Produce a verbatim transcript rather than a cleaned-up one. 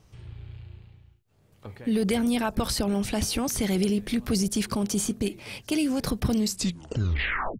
Le dernier rapport sur l'inflation s'est révélé plus positif qu'anticipé. Quel est votre pronostic ?